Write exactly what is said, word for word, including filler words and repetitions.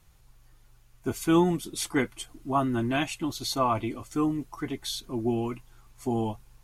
The film's script won the National Society of Film Critics Award for